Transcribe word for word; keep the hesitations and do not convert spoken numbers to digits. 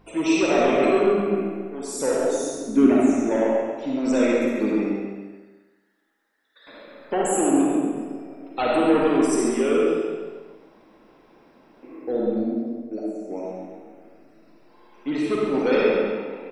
Tu échoues avec eux au sens de la foi qui nous a été donnée. Pensons-nous à demander au Seigneur en nous la foi. Il se pourrait